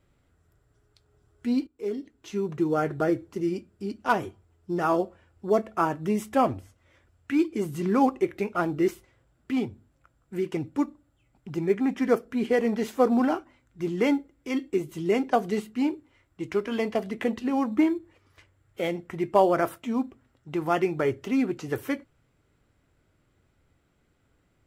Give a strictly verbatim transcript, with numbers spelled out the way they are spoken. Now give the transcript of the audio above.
P L cube divided by three E I. Now, what are these terms? P is the load acting on this beam. We can put the magnitude of P here in this formula. The length L is the length of this beam, the total length of the cantilever beam, and to the power of cube dividing by three, which is a fifth.